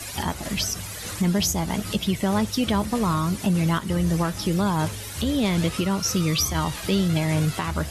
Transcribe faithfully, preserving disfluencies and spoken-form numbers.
others. Number seven, if you feel like you don't belong and you're not doing the work you love, and if you don't see yourself being there in five or